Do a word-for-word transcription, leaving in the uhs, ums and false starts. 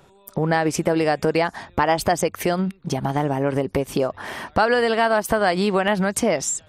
una visita obligatoria para esta sección llamada El valor del pecio. Pablo Delgado ha estado allí. Buenas noches.